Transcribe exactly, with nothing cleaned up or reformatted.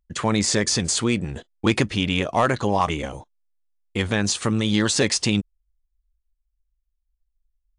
twenty-six in Sweden. Wikipedia article audio. Events from the year sixteen